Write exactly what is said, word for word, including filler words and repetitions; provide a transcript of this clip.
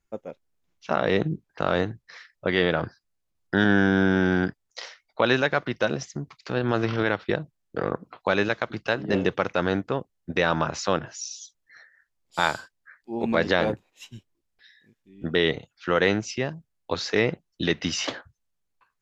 Tratar. Está bien, está bien. Ok, mira. Mm, ¿cuál es la capital? Este es un poquito más de geografía, pero no. ¿Cuál es la capital del Ya. departamento de Amazonas? A. Oh my God. Popayán. Sí. Sí. B. Florencia. O C. Leticia.